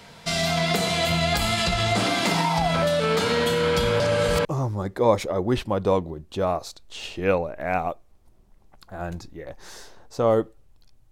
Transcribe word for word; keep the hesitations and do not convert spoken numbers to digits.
Oh my gosh, I wish my dog would just chill out. And yeah, so